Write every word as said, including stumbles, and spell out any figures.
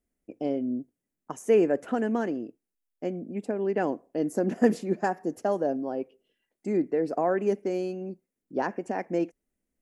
and I'll save a ton of money, and you totally don't. And sometimes you have to tell them like, dude, there's already a thing. Yak Attack makes